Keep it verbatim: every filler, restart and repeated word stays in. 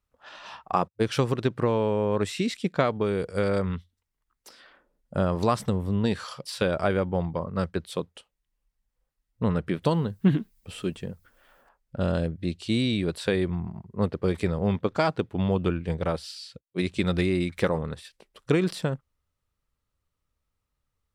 А якщо говорити про російські каби, е, е, власне, в них це авіабомба на п'ятсот, ну, на півтонни, mm-hmm. по суті, е, в якій оцей, ну, типу, який на ОМПК, типу модуль якраз, який надає їй керованості. Тобто крильця,